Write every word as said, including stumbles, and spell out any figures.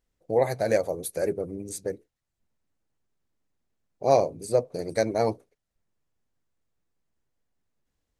وراحت عليها خالص تقريبا بالنسبه لي. اه بالظبط يعني كان اه